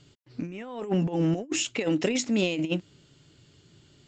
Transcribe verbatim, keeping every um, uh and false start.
Melhor um bom mousse que um triste miedi.